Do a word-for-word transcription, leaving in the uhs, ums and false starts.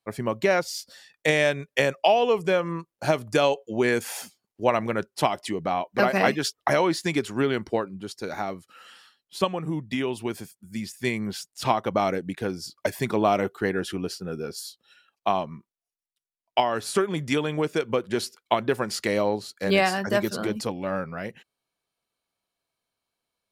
or female guests, and and all of them have dealt with what I'm going to talk to you about. But okay. I, I just I always think it's really important just to have someone who deals with these things talk about it, because I think a lot of creators who listen to this um, are certainly dealing with it, but just on different scales. And yeah, it's, I definitely. think it's good to learn, right?